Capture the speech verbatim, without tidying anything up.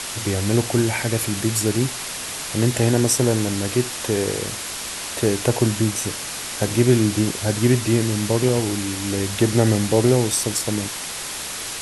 بيعملوا كل حاجة في البيتزا دي. ان انت هنا مثلا لما جيت تاكل بيتزا هتجيب الدقيق هتجيب الدقيق من بره والجبنة من بره والصلصة من